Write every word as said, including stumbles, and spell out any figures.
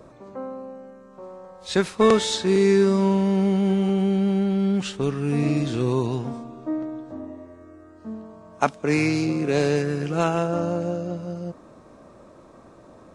Se fossi un sorriso, aprire la